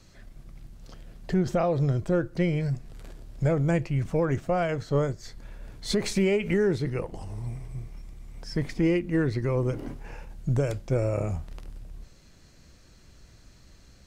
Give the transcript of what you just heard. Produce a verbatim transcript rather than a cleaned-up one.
two thousand thirteen, that was nineteen forty-five, so it's sixty-eight years ago. sixty-eight years ago that that uh,